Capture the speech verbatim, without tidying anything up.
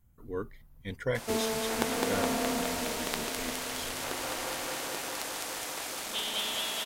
work and track listings.